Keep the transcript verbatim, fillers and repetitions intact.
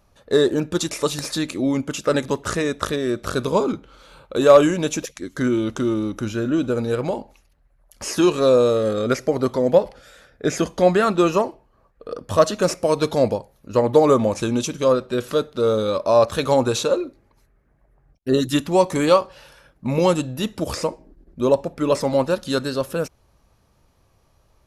Et une petite statistique ou une petite anecdote très très très drôle. Il y a eu une étude que, que, que, que j'ai lue dernièrement sur euh, les sports de combat et sur combien de gens euh, pratiquent un sport de combat, genre dans le monde. C'est une étude qui a été faite euh, à très grande échelle. Et dis-toi qu'il y a moins de dix pour cent de la population mondiale qui a déjà fait